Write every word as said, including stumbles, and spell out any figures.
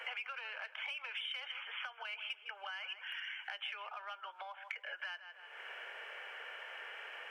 Have you got a, a team of chefs somewhere hidden away at your Arundel Mosque that